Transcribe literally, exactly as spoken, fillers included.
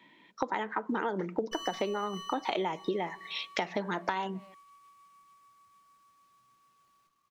Không phải là không hẳn là mình cung cấp cà phê ngon, có thể là chỉ là cà phê hòa tan.